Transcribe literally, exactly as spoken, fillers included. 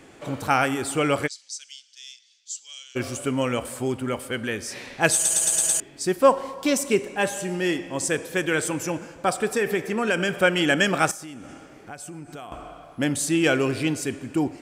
contrarier soit leur responsabilité, soit justement leur faute ou leur faiblesse. C'est fort. Qu'est-ce qui est assumé en cette fête de l'Assomption? Parce que c'est effectivement la même famille, la même racine, Assumpta, même si à l'origine c'est plutôt